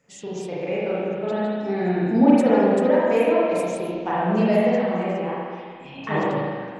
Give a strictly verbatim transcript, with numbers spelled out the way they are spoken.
sus secretos, sus cosas, mmm, muy chula, muy chula, pero eso sí, para un nivel de japonés ya eh, alto.